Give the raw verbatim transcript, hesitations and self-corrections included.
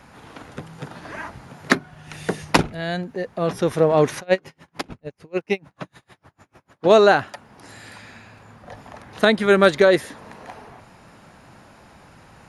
And also from outside it's working. Voila! Thank you very much, guys.